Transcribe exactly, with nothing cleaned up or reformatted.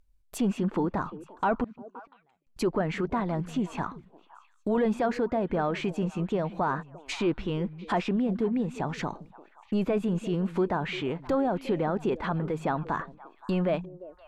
进行辅导，而不就灌输大量技巧。无论销售代表是进行电话、视频还是面对面销售，你在进行辅导时都要去了解他们的想法，因为